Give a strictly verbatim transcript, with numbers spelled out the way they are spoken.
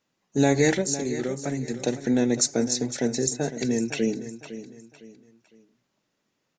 La guerra se libró para intentar frenar la expansión francesa en el Rin.